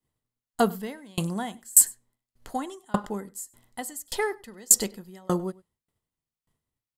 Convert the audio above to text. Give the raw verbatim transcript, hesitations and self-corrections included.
of varying lengths, pointing upwards, as is characteristic of yellow wood.